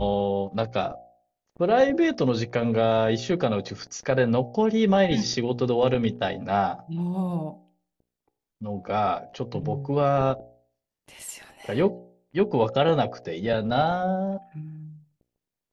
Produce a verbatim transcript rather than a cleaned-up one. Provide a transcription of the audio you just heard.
おなんか、プライベートの時間がいっしゅうかんのうちふつかで残り毎日仕事で終わるみたいなうん。ものが、ちょっう、うと僕ん、は、ですよね。よ、よくわからなくて嫌なうん